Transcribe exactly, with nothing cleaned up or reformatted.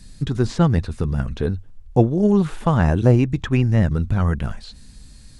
To the summit of the mountain, a wall of fire lay between them and paradise.